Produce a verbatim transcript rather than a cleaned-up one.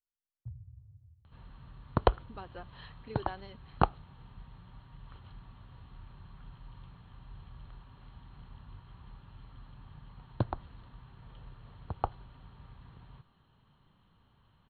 맞아. 그리고 나는